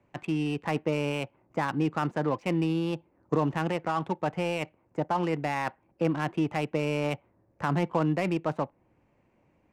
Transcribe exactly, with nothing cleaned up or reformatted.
ทีไทเปจะมีความสะดวกเช่นนี้รวมทั้งเรียกร้องทุกประเทศจะต้องเรียนแบบ เอ็ม อาร์ ที ไทเปทำให้คนได้มีประสบ